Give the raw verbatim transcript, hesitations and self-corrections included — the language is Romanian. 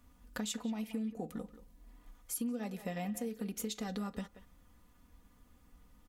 Ca și cum ai fi un cuplu. Singura diferență e că lipsește a doua persoană.